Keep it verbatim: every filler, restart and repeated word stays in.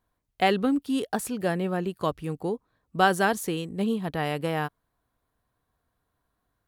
Album کی اصل گانے والی کاپیوں کو بازار سے نہیں ہٹایا گیا۔